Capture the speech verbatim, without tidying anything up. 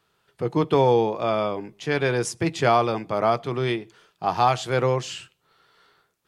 făcut o uh, cerere specială împăratului Ahasveros